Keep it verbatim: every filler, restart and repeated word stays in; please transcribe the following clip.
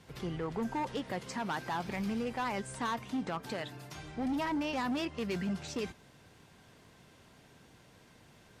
के लोगों को एक अच्छा वातावरण मिलेगा। साथ ही डॉक्टर पूनिया ने आमेर के विभिन्न क्षेत्र